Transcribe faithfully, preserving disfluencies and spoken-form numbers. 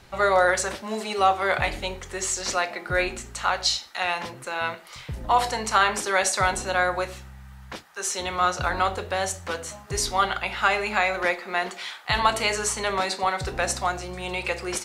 Or as a movie lover, I think this is like a great touch, and uh, oftentimes the restaurants that are with the cinemas are not the best, but this one I highly highly recommend. And Malteser Cinema is one of the best ones in Munich, at least